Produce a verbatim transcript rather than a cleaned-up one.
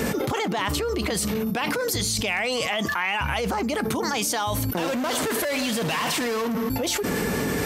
put a bathroom because backrooms is scary, and I, I, if I'm gonna poop myself, I would much prefer to use a bathroom. Wish we